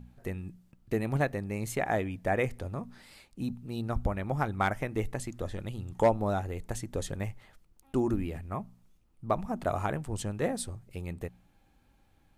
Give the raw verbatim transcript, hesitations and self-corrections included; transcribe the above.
ten, tenemos la tendencia a evitar esto, ¿no? Y, y nos ponemos al margen de estas situaciones incómodas, de estas situaciones turbias, ¿no? Vamos a trabajar en función de eso, en entender